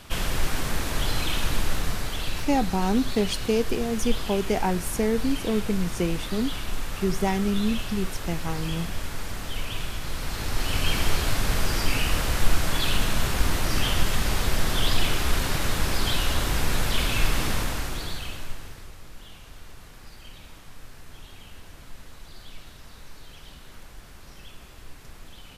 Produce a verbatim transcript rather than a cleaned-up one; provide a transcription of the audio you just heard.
Verband versteht er sich heute als Service Organisation für seine Mitgliedsvereine.